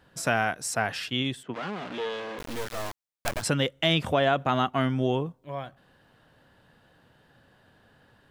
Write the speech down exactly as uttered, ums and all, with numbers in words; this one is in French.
Ça, ça a chié souvent. Le, le genre, la personne est incroyable pendant un mois. Ouais.